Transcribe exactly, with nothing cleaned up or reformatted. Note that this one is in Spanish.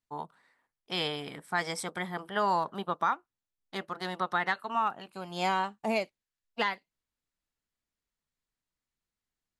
eh, falleció, por ejemplo, mi papá, eh, porque mi papá era como el que unía, eh, claro,